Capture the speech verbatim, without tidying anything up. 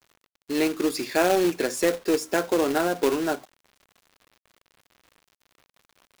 La encrucijada del transepto está coronada por una